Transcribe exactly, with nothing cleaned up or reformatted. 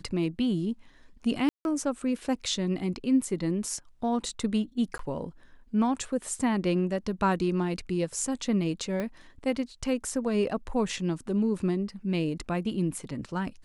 may be, the angles of reflection and incidence ought to be equal, notwithstanding that the body might be of such a nature that it takes away a portion of the movement made by the incident light.